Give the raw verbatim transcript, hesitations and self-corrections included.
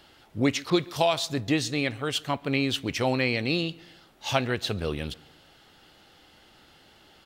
which could cost the Disney and Hearst companies, which own A and E, hundreds of millions.